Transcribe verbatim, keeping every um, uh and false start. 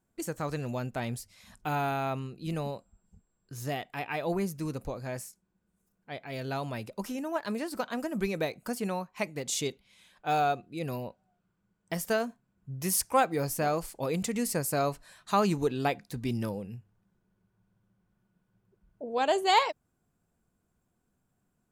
least a thousand and one times, um, you know, that I, I always do the podcast. I, I allow my okay, you know what? I'm just gonna I'm gonna bring it back because you know, heck that shit. Um, you know, Esther, describe yourself or introduce yourself how you would like to be known. What is that?